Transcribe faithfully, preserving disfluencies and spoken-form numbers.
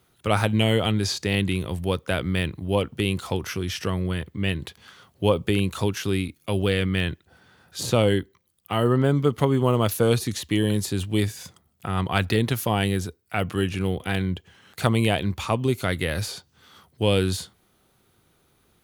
but I had no understanding of what that meant, what being culturally strong went, meant, what being culturally aware meant. So I remember probably one of my first experiences with um, identifying as Aboriginal and coming out in public, I guess, was